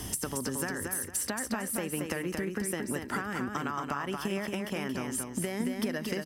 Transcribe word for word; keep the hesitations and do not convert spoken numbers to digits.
Desserts. Start by saving thirty-three percent with Prime on all body care and candles. Then get a